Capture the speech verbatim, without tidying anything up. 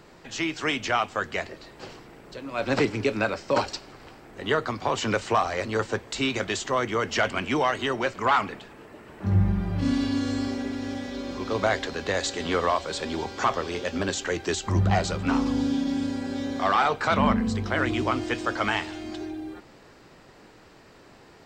G three job, forget it. General, I've never even given that a thought. And your compulsion to fly and your fatigue have destroyed your judgment. You are herewith grounded. You will go back to the desk in your office and you will properly administrate this group as of now. Or I'll cut orders declaring you unfit for command.